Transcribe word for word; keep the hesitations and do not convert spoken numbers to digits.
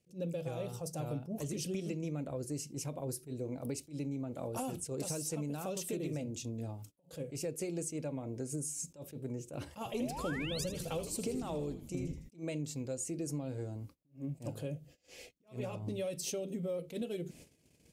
in dem Bereich? Ja, hast du auch ja. ein Buch Also ich bilde niemand aus, ich, ich habe Ausbildung, aber ich bilde niemand aus. Ah, so. Ich halte Seminare für gelesen. die Menschen, ja. Okay. Ich erzähle es jedermann, das ist, dafür bin ich da. Ah, Endkunden, also nicht auszubilden. Genau, die, die Menschen, dass sie das mal hören. Mhm. Ja. Okay. Ja, wir genau. hatten ja jetzt schon über generell